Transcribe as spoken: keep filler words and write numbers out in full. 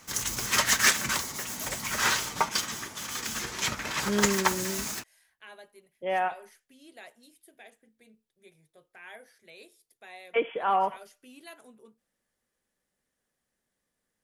Mhm. Aber den ja. Schauspieler, ich zum Beispiel bin wirklich total schlecht bei, ich bei auch. Schauspielern und, und